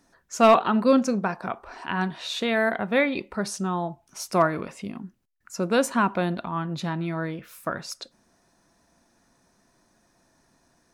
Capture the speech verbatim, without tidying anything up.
So I'm going to back up and share a very personal story with you. So this happened on January first.